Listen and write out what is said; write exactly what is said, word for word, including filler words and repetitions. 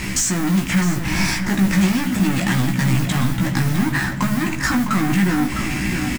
sự nhiệt thành. Theo tôi thấy thì ở tại trọ tôi ở con mắt không còn ra được.